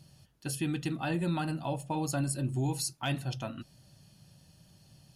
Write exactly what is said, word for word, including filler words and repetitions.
dass wir mit dem allgemeinen Aufbau seines Entwurfs einverstanden sind.